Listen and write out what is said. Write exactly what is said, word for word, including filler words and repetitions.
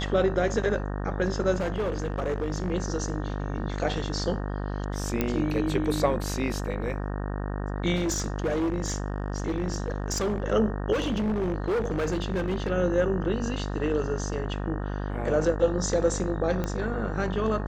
particularidades é a presença das radiolas, né? Paredões imensos, assim, de, de caixas de som. Sim, que... que é tipo sound system, né? Isso, que aí eles, eles são, eram, hoje diminuiu um pouco, mas antigamente elas eram grandes estrelas, assim, é, tipo, ah. elas eram anunciadas assim no bairro, assim, ah, radiola